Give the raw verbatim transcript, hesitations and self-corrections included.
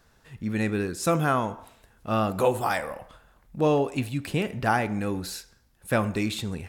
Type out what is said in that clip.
You've been able to somehow uh, go viral. Well, if you can't diagnose foundationally